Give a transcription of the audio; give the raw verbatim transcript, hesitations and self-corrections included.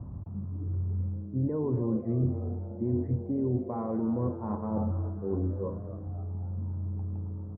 Il est aujourd'hui député au Parlement arabe horizon.